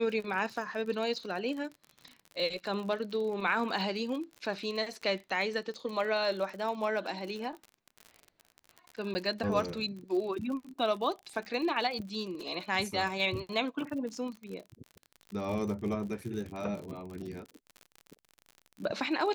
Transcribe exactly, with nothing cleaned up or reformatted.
ميموري معاه فحابب ان هو يدخل عليها. آه، كان برضو معاهم اهاليهم، ففي ناس كانت عايزه تدخل مره لوحدها ومره باهاليها. كان بجد حوار اه طويل وليهم طلبات فاكرين علاء الدين، يعني احنا عايزين صح. يعني نعمل كل حاجه نفسهم فيها. ده اه ده كل واحد داخل يحقق وعمليها. بقى- فاحنا اول